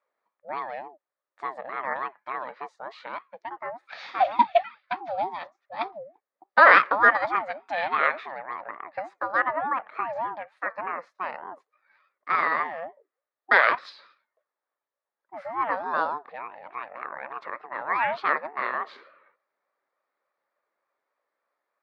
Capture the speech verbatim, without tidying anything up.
Really? Doesn't matter, like Dollar Festival shit. But a lot of the times it did actually really matter, because a lot of them went crazy and did fucking ass things. Um, but, this is at a low period right now. We're not talking about what we're talking about.